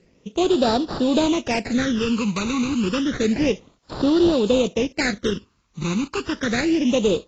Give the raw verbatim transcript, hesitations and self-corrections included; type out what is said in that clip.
இப்போதுதான் சூடான காற்றினால் இயங்கும் பலூனில் மிதந்து சென்று சூரிய உதயத்தை பார்த்தேன். பிரமிக்கத்தக்கதாய் இருந்தது.